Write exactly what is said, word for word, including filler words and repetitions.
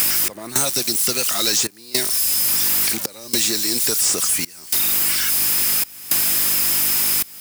طبعا هذا بينطبق على جميع البرامج اللي انت تثق فيها.